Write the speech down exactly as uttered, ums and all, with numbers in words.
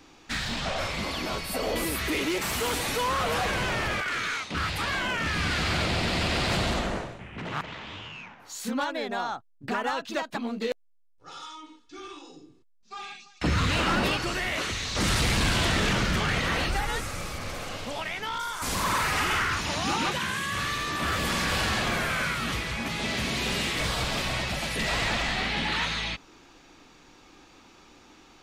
スピリットストーム。すまねえな、ガラ空きだったもんで。